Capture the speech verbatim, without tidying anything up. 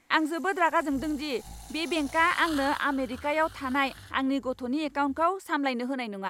आं जोबोद रागा जोंदों दि बे बेंकआ आंनो आमेरिकायाव थानाय आंनि गथ'नि एकाउन्टखौ सामलायनो होनाय नङा।